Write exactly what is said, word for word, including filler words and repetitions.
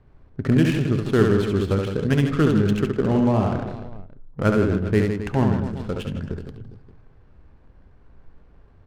The conditions of service were such that many prisoners took their own lives, rather than face the torments of such an existence.